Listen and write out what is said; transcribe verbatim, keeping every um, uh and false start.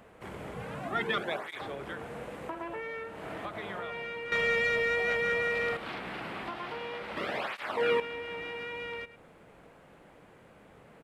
Right down, F B, soldier. Bucky, you're up.